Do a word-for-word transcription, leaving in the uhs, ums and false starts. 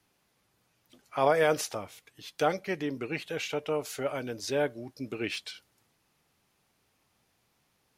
Aber ernsthaft, ich danke dem Berichterstatter für einen sehr guten Bericht.